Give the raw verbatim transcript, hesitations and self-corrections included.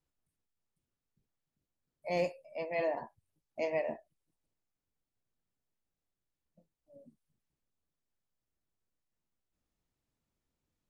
Eh, es verdad, es verdad.